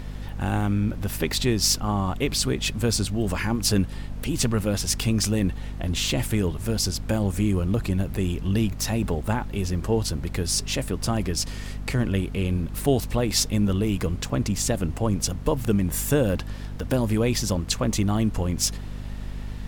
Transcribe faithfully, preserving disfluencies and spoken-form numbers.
Um, the fixtures are Ipswich versus Wolverhampton, Peterborough versus Kings Lynn, and Sheffield versus Bellevue. And looking at the league table, that is important because Sheffield Tigers currently in fourth place in the league on twenty-seven points. Above them in third, the Bellevue Aces on twenty-nine points.